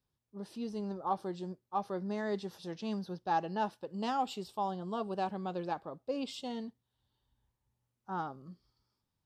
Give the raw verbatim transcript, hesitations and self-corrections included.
refusing the offer, offer of marriage of Sir James was bad enough, but now she's falling in love without her mother's approbation. Um,